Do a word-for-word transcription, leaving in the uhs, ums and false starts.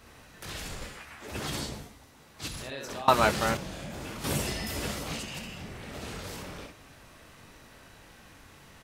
It is gone, my friend.